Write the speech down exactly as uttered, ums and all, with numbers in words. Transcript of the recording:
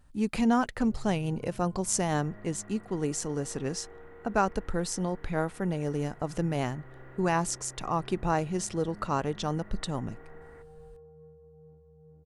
You cannot complain if Uncle Sam is equally solicitous about the personal paraphernalia of the man who asks to occupy his little cottage on the Potomac.